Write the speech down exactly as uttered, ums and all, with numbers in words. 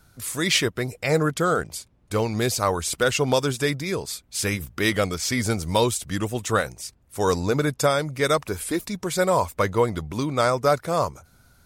free shipping, and returns. Don't miss our special Mother's Day deals. Save big on the season's most beautiful trends. For a limited time, get up to fifty percent off by going to Blue Nile dot com.